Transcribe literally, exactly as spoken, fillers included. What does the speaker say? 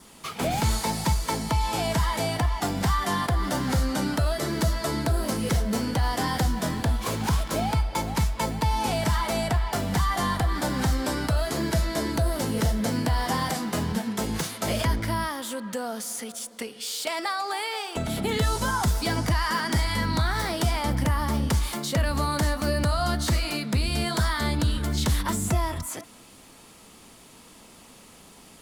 Досить, ти ще налий, любов п'янка не має край, червоне вино чи біла ніч, а серце